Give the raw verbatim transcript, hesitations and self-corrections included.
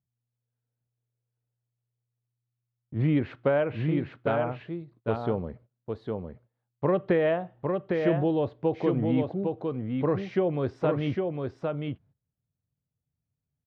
Вірш перший, вірш перший та по сьомий. По сьомий. Про те, про те, що було споконвіку, про що ми самі, про що ми самі